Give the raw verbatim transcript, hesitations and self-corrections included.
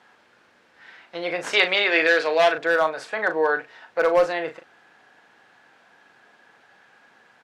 And you can see immediately there's a lot of dirt on this fingerboard, but it wasn't anything